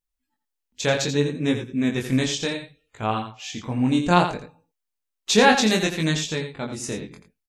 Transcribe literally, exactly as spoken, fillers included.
Ceea ce ne, ne definește ca și comunitate. Ceea ce ne definește ca biserică.